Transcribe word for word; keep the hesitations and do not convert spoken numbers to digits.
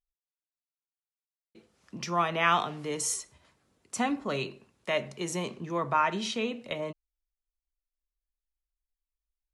drawn out on this template that isn't your body shape, and